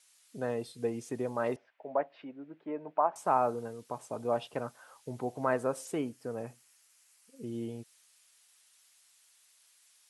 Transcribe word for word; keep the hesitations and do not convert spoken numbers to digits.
né, isso daí seria mais combatido do que no passado, né? No passado eu acho que era um pouco mais aceito, né? E